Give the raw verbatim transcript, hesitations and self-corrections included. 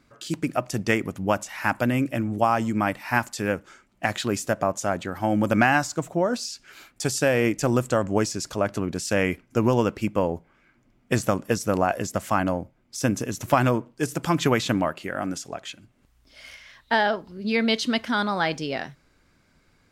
keeping up to date with what's happening and why you might have to actually step outside your home with a mask, of course, to say, to lift our voices collectively, to say the will of the people is the is the is the final sentence, is the final, it's the punctuation mark here on this election. Uh, your Mitch McConnell idea.